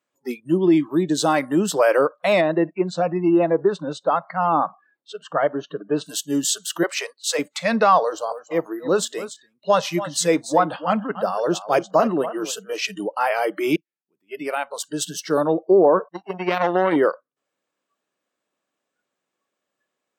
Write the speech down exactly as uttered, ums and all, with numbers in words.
the newly redesigned newsletter, and at inside indiana business dot com. Subscribers to the Business News subscription save ten dollars off every listing. Plus, you can save one hundred dollars by bundling your submission to I I B with the Indianapolis Business Journal or the Indiana Lawyer.